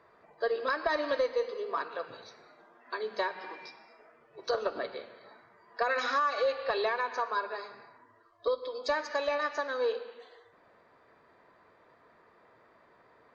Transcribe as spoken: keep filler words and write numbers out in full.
तर इमानदारीमध्ये ते तुम्ही मानलं पाहिजे आणि त्यात उतरलं पाहिजे, कारण हा एक कल्याणाचा मार्ग आहे, तो तुमच्याच कल्याणाचा नव्हे